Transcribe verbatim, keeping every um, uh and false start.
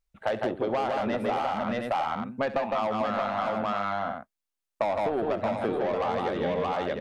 ใครถูกไปว่ากันในศาลในศาลไม่ต้องเอามาเอามาต่อสู้กันทางสื่อออนไลน์อย่างออนไลน์อย่าง